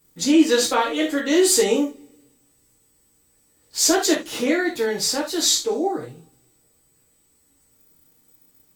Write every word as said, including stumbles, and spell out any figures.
Jesus by introducing such a character and such a story